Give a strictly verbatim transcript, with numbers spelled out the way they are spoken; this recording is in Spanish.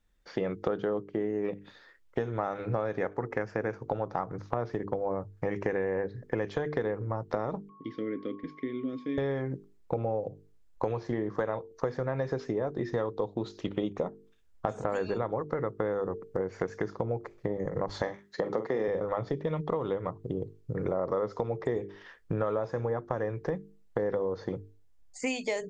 Siento yo que, que el man no debería por qué hacer eso como tan fácil, como el querer, el hecho de querer matar, y sobre todo que es que él lo hace como, como si fuera, fuese una necesidad y se autojustifica a través del Sí, amor, pero, pero pues es que es como que, no sé, siento que el man sí tiene un problema y la verdad es como que no lo hace muy aparente, pero sí. sí, ya